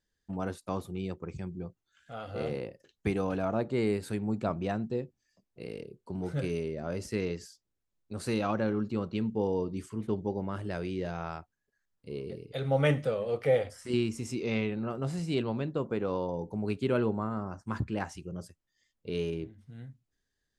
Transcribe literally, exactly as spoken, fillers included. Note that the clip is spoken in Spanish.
como ahora es Estados Unidos, por ejemplo. Ajá. Eh, pero la verdad que soy muy cambiante, eh, como que a veces, no sé, ahora el último tiempo disfruto un poco más la vida. eh, El momento, ¿o qué? sí, sí, sí, eh, no, no sé si el momento, pero como que quiero algo más, más clásico, no sé. Eh, Ujú.